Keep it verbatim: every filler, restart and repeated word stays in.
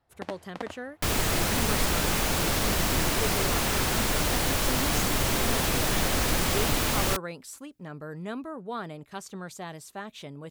comfortable temperature. J D Power ranks Sleep Number number one in customer satisfaction with